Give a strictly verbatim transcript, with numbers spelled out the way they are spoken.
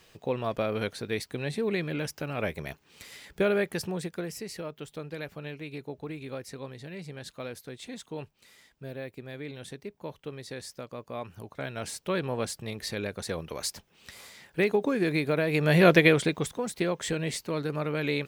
kolmapäev, üheksateistkümnes juuli, millest täna räägime. Peale väikest muusikalist sissejuhatust on telefonil Riigikogu riigikaitsekomisjoni esimees Kalev Stoicescu. Me räägime Vilniuse tippkohtumisest, aga ka Ukrainas toimuvast ning sellega seonduvast. Reigo Kuivikiga räägime heategevuslikust kunstioksjonist Valdemar Väli